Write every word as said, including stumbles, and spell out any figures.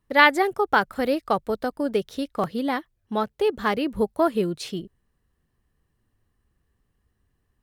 ରାଜାଙ୍କ ପାଖରେ କପୋତକୁ ଦେଖି କହିଲା, ମତେ ଭାରି ଭୋକ ହେଉଛି ।